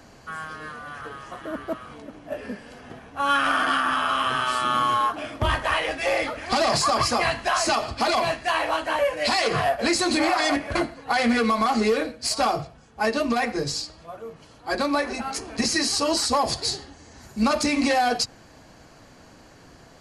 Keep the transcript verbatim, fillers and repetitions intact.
Hello, stop, stop, stop. Hello. Hey, listen to me. I am here. I am here, Mama. Here. Stop. I don't like this. I don't like it. This is so soft. Nothing yet.